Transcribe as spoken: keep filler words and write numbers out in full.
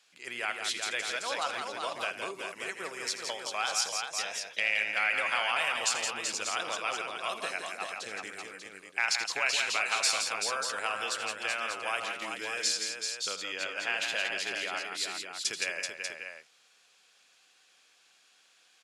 Idiocracy today, because I know a lot of people love that movie. I mean, it really is a cult classic. Yes. And I know how I am with some of the movies that I love. I would love to have the opportunity to ask a question about how something worked, or how this went down, or why'd you do this. So the, uh, the hashtag is Idiocracy today.